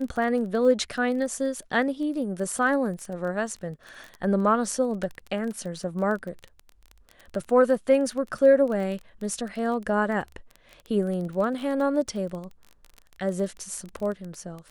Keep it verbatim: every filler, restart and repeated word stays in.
planning village kindnesses, unheeding the silence of her husband and the monosyllabic answers of Margaret. Before the things were cleared away, Mister Hale got up. He leaned one hand on the table, as if to support himself.